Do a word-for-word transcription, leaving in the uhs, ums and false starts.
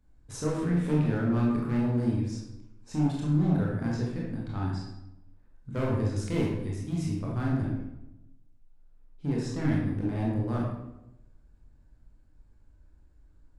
The silvery figure among the green leaves seems to linger as if hypnotized, though his escape is easy behind him. He is staring at the man below.